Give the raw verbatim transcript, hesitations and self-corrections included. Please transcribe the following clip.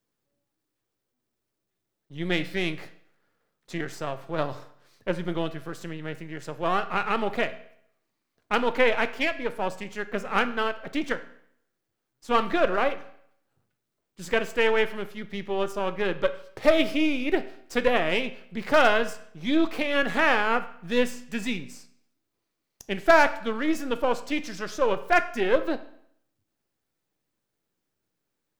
You may think to yourself, well, as we've been going through First Timothy, you may think to yourself, well, I, I'm okay. I'm okay. I can't be a false teacher because I'm not a teacher. So I'm good, right? Just got to stay away from a few people. It's all good. But pay heed today because you can have this disease. In fact, the reason the false teachers are so effective